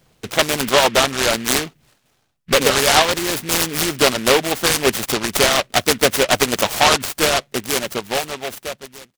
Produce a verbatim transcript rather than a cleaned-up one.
to come in and draw a boundary on you. But the reality is, man, you've done a noble thing, which is to reach out. I think that's a, I think it's a hard step. Again, it's a vulnerable step again.